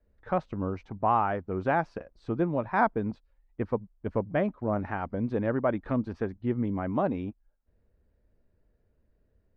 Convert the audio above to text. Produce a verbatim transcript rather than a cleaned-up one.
customers to buy those assets. So then what happens if a if a bank run happens and everybody comes and says, give me my money,